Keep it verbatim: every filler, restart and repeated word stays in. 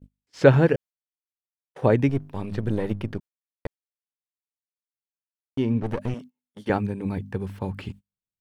ꯁꯍꯔ ꯈ꯭ꯋꯥꯏꯗꯒꯤ ꯄꯥꯝꯖꯕ ꯂꯥꯏꯔꯤꯛꯀꯤ ꯗꯨꯀꯥꯟ ꯌꯦꯡꯕꯗ ꯑꯩ ꯌꯥꯝꯅ ꯅꯨꯡꯉꯥꯏꯇꯕ ꯐꯥꯎꯈꯤ꯫